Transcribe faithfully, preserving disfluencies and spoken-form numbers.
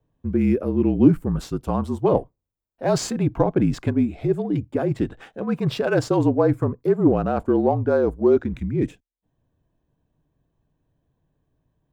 can be a little aloof from us at times as well. Our city properties can be heavily gated, and we can shut ourselves away from everyone after a long day of work and commute.